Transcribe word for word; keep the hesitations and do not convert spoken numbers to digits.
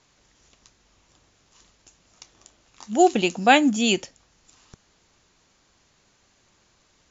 бублик бандит